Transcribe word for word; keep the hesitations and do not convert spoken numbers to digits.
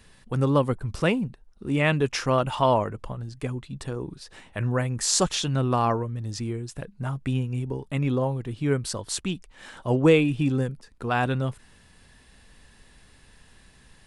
When the lover complained, Leander trod hard upon his gouty toes, and rang such an alarum in his ears that, not being able any longer to hear himself speak, away he limped, glad enough